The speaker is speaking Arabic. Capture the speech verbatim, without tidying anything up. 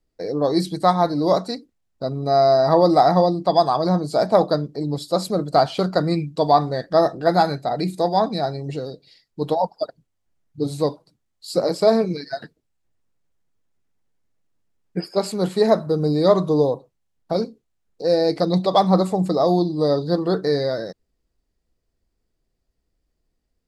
الرئيس بتاعها دلوقتي كان آه، هو اللي هو اللي طبعا عملها من ساعتها، وكان المستثمر بتاع الشركة مين طبعا غ- غني عن التعريف طبعا، يعني مش متوقع. بالظبط. س- ساهم يعني، استثمر فيها بمليار دولار. هل آه، كانوا طبعا هدفهم في الأول آه، غير